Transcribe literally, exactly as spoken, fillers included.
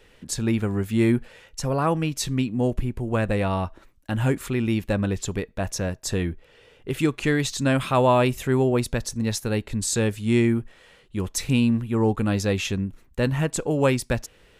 to leave a review to allow me to meet more people where they are and hopefully leave them a little bit better too. If you're curious to know how I, through Always Better Than Yesterday, can serve you, your team, your organisation, then head to Always Better.